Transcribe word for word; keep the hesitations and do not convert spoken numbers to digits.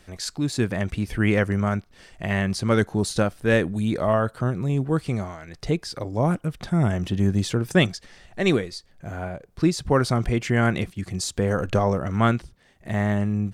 an exclusive M P three every month, and some other cool stuff that we are currently working on. It takes a lot of time to do these sort of things. Anyways, uh, please support us on Patreon if you can spare a dollar a month, and